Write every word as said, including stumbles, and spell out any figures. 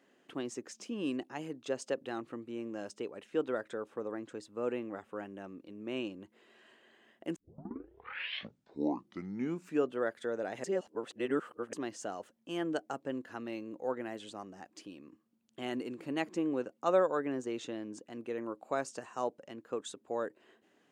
twenty sixteen, I had just stepped down from being the statewide field director for the ranked choice voting referendum in Maine. And the new field director that I had myself and the up-and-coming organizers on that team. And in connecting with other organizations and getting requests to help and coach support,